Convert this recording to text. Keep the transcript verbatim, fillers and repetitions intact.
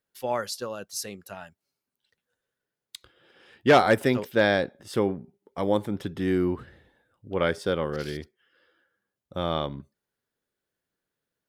far still at the same time. Yeah, I think so, that, so I want them to do what I said already. Um,